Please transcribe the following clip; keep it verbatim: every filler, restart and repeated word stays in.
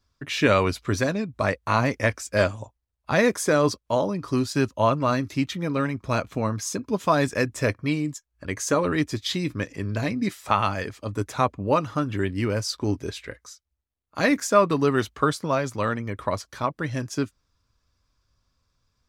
Show is presented by I X L. I X L's all-inclusive online teaching and learning platform simplifies EdTech needs and accelerates achievement in ninety-five of the top one hundred U S school districts. I X L delivers personalized learning across a comprehensive